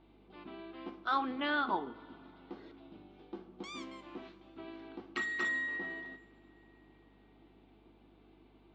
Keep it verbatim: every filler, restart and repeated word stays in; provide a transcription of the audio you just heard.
Oh no!